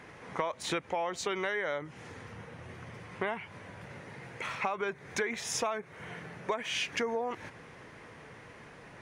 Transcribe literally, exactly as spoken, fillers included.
got surprisingly, um, yeah, Paradiso restaurant.